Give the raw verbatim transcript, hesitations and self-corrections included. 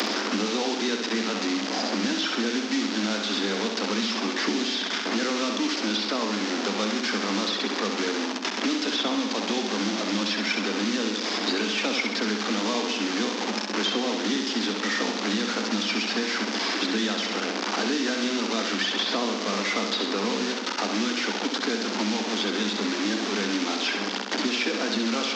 Додолу я три гады. Менску я любіў Геннадзя за яго таварыскую чуць, неравнадушнае стаўленне да балючых грамадскіх праблем. Ён таксама па-добраму, адносіўшы да мяне, зараз часу тэлефанаваў з Нью-Йорку, прысылаў лекі і запрашаў прыехаць на сустрэчу з дыяспорай. Але я не наважыўся, стала парашацца здароўе, аднойчы хуткая дапамога завез да мяне ў рэанімацыю. Яшчэ адзін раз